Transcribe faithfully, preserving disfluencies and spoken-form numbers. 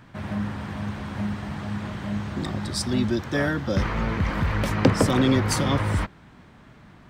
And I'll just leave it there, but sunning itself